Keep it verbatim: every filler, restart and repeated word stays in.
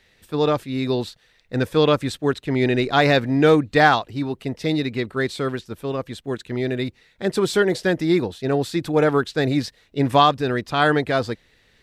Philadelphia Eagles and the Philadelphia sports community. I have no doubt he will continue to give great service to the Philadelphia sports community and to a certain extent the Eagles. You know, we'll see to whatever extent he's involved in retirement. Guys like